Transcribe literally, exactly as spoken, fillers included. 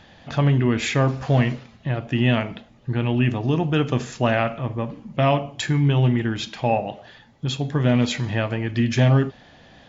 coming to a sharp point at the end. I'm going to leave a little bit of a flat of about two millimeters tall. This will prevent us from having a degenerate